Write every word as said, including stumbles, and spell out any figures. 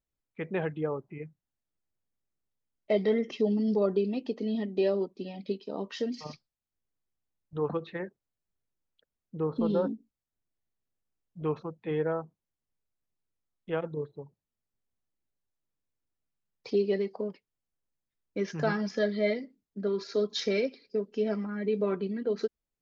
कितनी हड्डियां होती है? एडल्ट ह्यूमन बॉडी में कितनी हड्डियां होती हैं? ठीक है, ऑप्शंस। हाँ, दो सौ छः, दो सौ दस, हम्म दो सौ तेरह, या दो सौ। ठीक है, देखो, इसका हम्म। आंसर है दो सौ छह, क्योंकि हमारी बॉडी में दो सौ